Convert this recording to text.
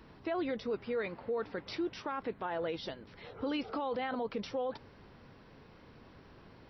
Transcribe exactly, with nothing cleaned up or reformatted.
failure to appear in court for two traffic violations. Police called animal control